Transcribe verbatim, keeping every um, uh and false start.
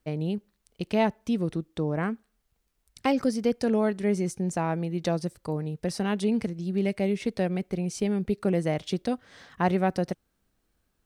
beni e che è attivo tuttora, è il cosiddetto Lord Resistance Army di Joseph Kony, personaggio incredibile che è riuscito a mettere insieme un piccolo esercito, arrivato a tre